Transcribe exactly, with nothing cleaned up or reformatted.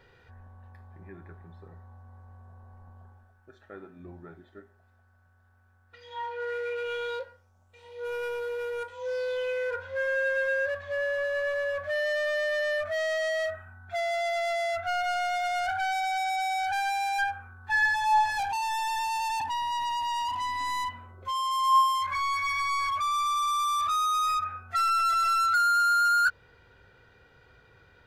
You can hear the difference there. Let's try the low register.